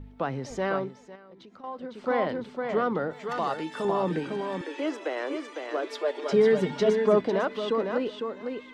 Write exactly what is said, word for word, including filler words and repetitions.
by his sound, and she called her, she friend, called her friend, drummer, drummer Bobby Colomby. His band, His band Blood, Sweat, and Tears had just broken up shortly. shortly